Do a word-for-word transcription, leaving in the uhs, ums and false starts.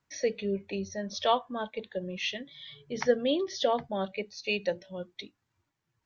Securities and Stock Market Commission is the main stock market state authority.